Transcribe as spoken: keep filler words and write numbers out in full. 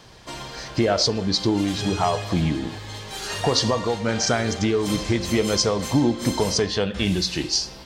Here are some of the stories we have for you. Cross River government signs deal with H B M S L Group to concession industries.